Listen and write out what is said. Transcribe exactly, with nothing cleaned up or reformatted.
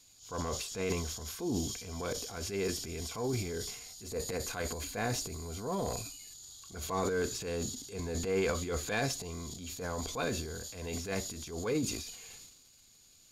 from abstaining from food. And what Isaiah is being told here is that that type of fasting was wrong. The Father said, in the day of your fasting, ye found pleasure and exacted your wages.